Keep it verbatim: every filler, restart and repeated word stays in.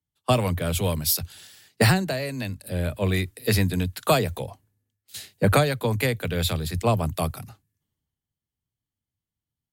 harvoin käy Suomessa. Ja häntä ennen äh, oli esiintynyt Kaija K. Ja Kaija K:n keikkatyössä oli sitten lavan takana.